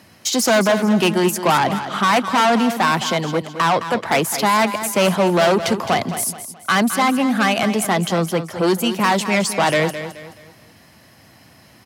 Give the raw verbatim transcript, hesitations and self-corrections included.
Soba from Giggly Squad. High quality fashion without the price tag. Say hello to Quince. I'm snagging high-end essentials like cozy cashmere sweaters,